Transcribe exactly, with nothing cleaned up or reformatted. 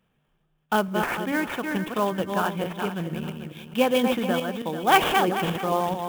of the spiritual control that God has given me, get into the fleshly control